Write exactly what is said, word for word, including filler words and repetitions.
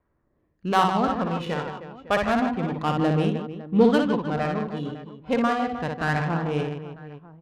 لاہور ہمیشہ پٹھانوں کے مقابلہ میں مغل حکمرانوں کی حمایت کرتا رہا ہے۔